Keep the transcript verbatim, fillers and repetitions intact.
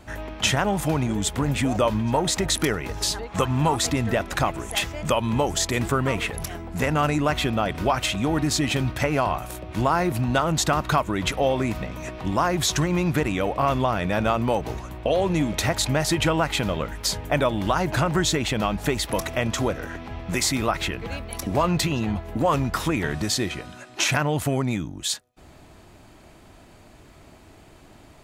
Channel four News brings you the most experience, the most in-depth coverage, the most information. Then on election night, watch your decision pay off. Live non-stop coverage all evening. Live streaming video online and on mobile. All new text message election alerts. And a live conversation on Facebook and Twitter. This election, one team, one clear decision. Channel four News.